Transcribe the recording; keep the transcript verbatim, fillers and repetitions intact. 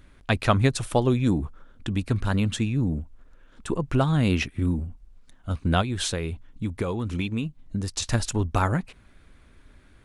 I come here to follow you, to be companion to you, to oblige you. And now you say you go and leave me in this detestable barrack?